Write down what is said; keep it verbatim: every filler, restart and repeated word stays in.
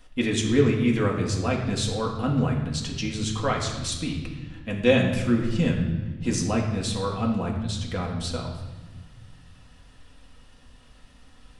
It is really either of his likeness or unlikeness to Jesus Christ we speak, and then, through him, his likeness or unlikeness to God himself.